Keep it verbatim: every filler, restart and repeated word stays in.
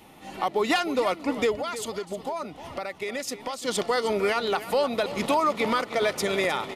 apoyando al Club de Guasos de Pucón para que en ese espacio se pueda congregar la fonda y todo lo que marca la H L A.